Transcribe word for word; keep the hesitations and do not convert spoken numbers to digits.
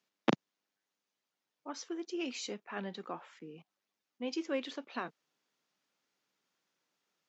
Os fyddi di eisiau paned o goffi, wnei di ddweud wrth y plant.